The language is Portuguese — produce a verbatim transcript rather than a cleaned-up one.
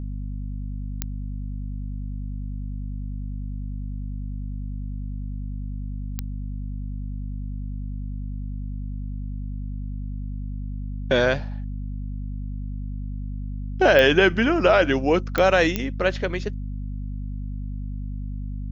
É. É, ele é bilionário. O outro cara aí praticamente é